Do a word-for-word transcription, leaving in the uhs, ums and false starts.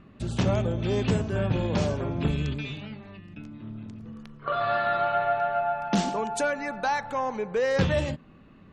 Just trying to make a devil out of me. Don't turn your back on me, baby.